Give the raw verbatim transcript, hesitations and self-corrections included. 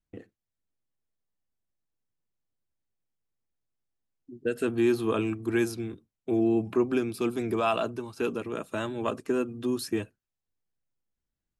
داتابيز والجوريزم وبروبلم سولفنج بقى على قد ما تقدر بقى، فاهم؟ وبعد كده تدوس يعني.